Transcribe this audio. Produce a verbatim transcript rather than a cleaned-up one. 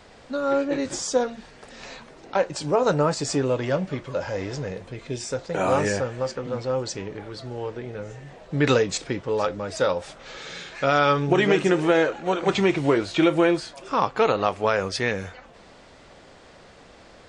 No, but it's um, it's rather nice to see a lot of young people at Hay, isn't it? Because I think oh, last yeah. time, last couple of times I was here, it was more the, you know, middle-aged people like myself. Um, what are you making of uh, what? What do you make of Wales? Do you love Wales? Oh God, I love Wales. Yeah.